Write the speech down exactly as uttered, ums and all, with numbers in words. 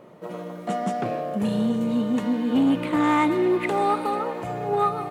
你看着我